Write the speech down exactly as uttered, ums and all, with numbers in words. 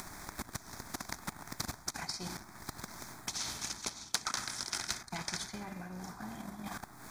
Así. Ya que estoy armando, madre mía.